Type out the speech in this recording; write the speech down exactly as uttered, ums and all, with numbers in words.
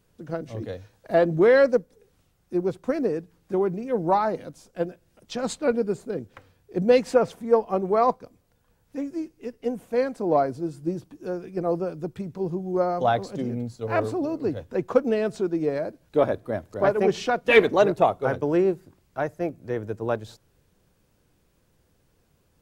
the country. Okay. And where the it was printed, there were near riots, and just under this thing, it makes us feel unwelcome. They, they, it infantilizes these, uh, you know, the, the people who... Uh, Black students? Or, absolutely. Okay. They couldn't answer the ad. Go ahead, Graham. Graham. But I it was shut down. David, let him talk. Go I ahead. believe, I think, David, that the legislature